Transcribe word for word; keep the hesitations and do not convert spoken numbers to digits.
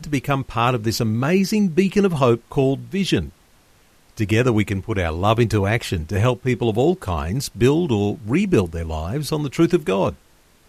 to become part of this amazing beacon of hope called Vision. Together we can put our love into action to help people of all kinds build or rebuild their lives on the truth of God.